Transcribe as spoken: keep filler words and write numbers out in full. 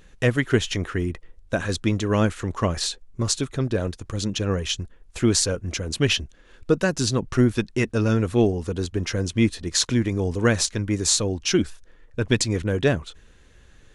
Every Christian creed that has been derived from Christ must have come down to the present generation through a certain transmission, but that does not prove that it alone of all that has been transmuted, excluding all the rest, can be the sole truth, admitting of no doubt.